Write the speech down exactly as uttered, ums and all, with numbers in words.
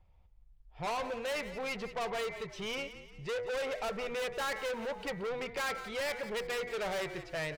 हम नहीं बुझि पबैत छी जे ओहि अभिनेता के मुख्य भूमिका किएक भेटैत रहैत छनि।